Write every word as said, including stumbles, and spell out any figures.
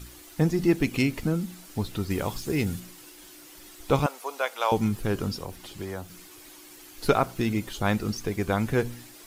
Wenn sie dir begegnen, musst du sie auch sehen. Doch an Wunder glauben fällt uns oft schwer. Zu abwegig scheint uns der Gedanke,